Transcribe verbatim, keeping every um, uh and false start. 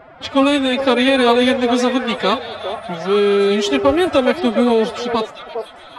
Kolejnej kariery, ale jednego zawodnika. W, już nie pamiętam, jak to było w przypadku